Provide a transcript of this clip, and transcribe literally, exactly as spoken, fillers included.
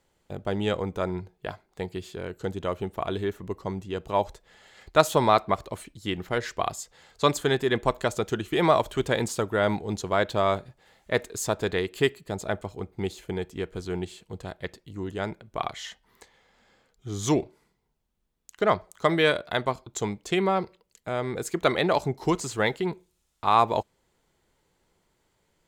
äh, bei mir und dann, ja, denke ich, äh, könnt ihr da auf jeden Fall alle Hilfe bekommen, die ihr braucht. Das Format macht auf jeden Fall Spaß. Sonst findet ihr den Podcast natürlich wie immer auf Twitter, Instagram und so weiter. at SaturdayKick, ganz einfach. Und mich findet ihr persönlich unter at Julian Barsch. So, genau. Kommen wir einfach zum Thema. Ähm, es gibt am Ende auch ein kurzes Ranking, aber auch